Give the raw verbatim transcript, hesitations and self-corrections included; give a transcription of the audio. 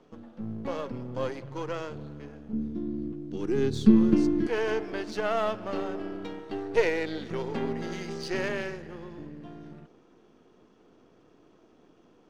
Pampa y coraje, por eso es que me llaman el orillero.